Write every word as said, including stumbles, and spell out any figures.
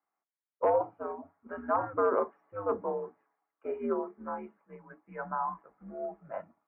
Also, the number of syllables scales nicely with the amount of movement.